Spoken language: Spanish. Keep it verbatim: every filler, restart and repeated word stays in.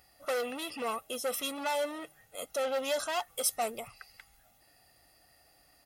el mismo y se filma en Torrevieja, España.